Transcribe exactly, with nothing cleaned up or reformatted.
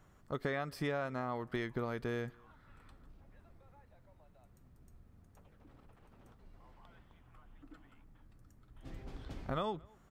Okay, anti-air now would be a good idea. And oh,